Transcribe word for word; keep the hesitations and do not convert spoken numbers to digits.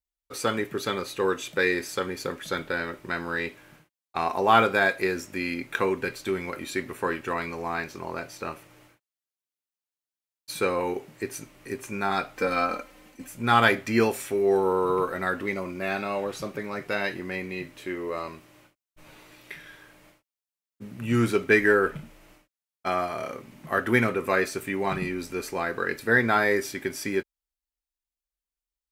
seventy percent of storage space, seventy-seven percent memory. Uh, a lot of that is the code that's doing what you see before you're drawing the lines and all that stuff. So it's it's not uh, it's not ideal for an Arduino Nano or something like that. You may need to um, use a bigger uh, Arduino device if you want to use this library. It's very nice. You can see it